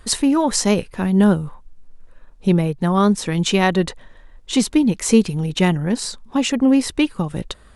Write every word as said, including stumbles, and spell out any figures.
was for your sake, I know." He made no answer, and she added, "She's been exceedingly generous. Why shouldn't we speak of it?